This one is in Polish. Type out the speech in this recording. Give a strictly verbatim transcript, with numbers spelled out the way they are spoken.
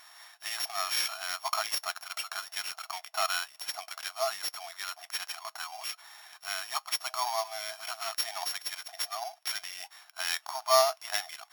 Jest nasz wokalista, który przy okazji dzierży taką gitarę i coś tam wygrywa. Jest to mój wieloletni przyjaciel Mateusz. I oprócz tego mamy rewelacyjną sekcję rytmiczną, czyli Kuba i Emil.